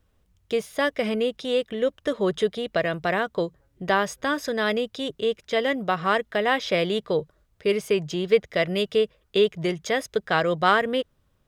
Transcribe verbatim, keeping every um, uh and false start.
किस्सा कहने की एक लुप्त हो चुकी परंपरा को, दास्ताँ सुनाने की एक चलन बहार कला शैली को, फिर से जीवित करने के एक दिलचस्प कारोबार में